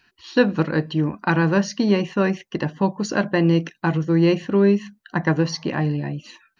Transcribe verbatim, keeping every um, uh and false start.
Llyfr ydyw ar addysgu ieithoedd gyda ffocws arbennig ar ddwyieithrwydd ac addysgu ail iaith.